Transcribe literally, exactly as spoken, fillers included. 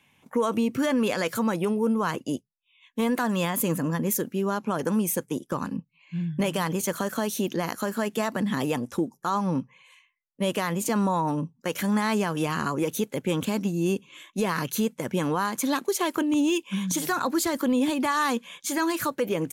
กลัวมีเพื่อนมีอะไรเข้ามายุ่งวุ่นวายอีกเพราะฉะนั้นตอนนี้สิ่งสำคัญที่สุดพี่ว่าพลอยต้องมีสติก่อนในการที่จะค่อยๆคิดและค่อยๆแก้ปัญหาอย่างถูกต้องในการที่จะมองไปข้างหน้ายาวๆอย่าคิดแต่เพียงแค่ดีอย่าคิดแต่เพียงว่าฉันรักผู้ชายคนนี้ฉันต้องเอาผู้ชายคนนี้ให้ได้ฉันต้องให้เขาเป็นอย่าง